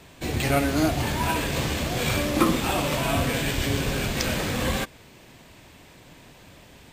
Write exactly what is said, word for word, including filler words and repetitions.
Get under that.